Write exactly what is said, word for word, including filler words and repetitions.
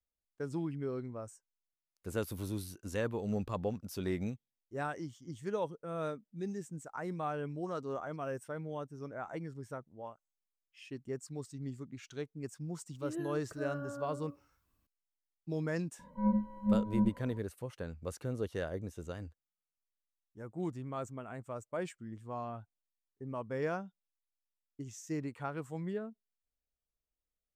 dann suche ich mir irgendwas. Das heißt, du versuchst selber, um ein paar Bomben zu legen? Ja, ich, ich will auch äh, mindestens einmal im Monat oder einmal alle zwei Monate so ein Ereignis, wo ich sage, boah, shit, jetzt musste ich mich wirklich strecken, jetzt musste ich was Hilfe. Neues lernen. Das war so ein Moment. Wie, wie kann ich mir das vorstellen? Was können solche Ereignisse sein? Ja gut, ich mache jetzt mal ein einfaches Beispiel. Ich war in Marbella, ich sehe die Karre von mir,